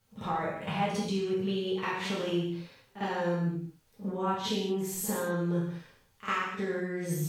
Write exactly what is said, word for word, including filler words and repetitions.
part had to do with me actually um, watching some actors